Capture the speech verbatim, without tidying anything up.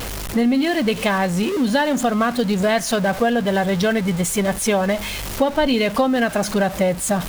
Nel migliore dei casi, usare un formato diverso da quello della regione di destinazione può apparire come una trascuratezza.